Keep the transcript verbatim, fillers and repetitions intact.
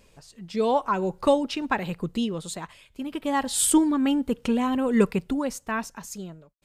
Yo hago coaching para ejecutivos, o sea, tiene que quedar sumamente claro lo que tú estás haciendo.